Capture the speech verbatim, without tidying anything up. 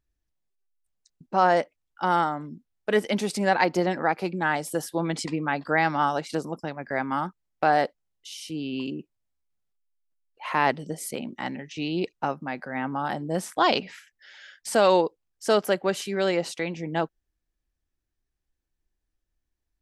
But, um, but it's interesting that I didn't recognize this woman to be my grandma. Like, she doesn't look like my grandma, but she had the same energy of my grandma in this life. So, so it's like, was she really a stranger? No.